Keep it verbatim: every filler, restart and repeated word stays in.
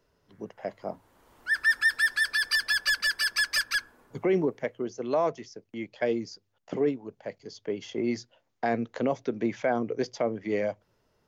woodpecker. The green woodpecker is the largest of the U K's three woodpecker species and can often be found at this time of year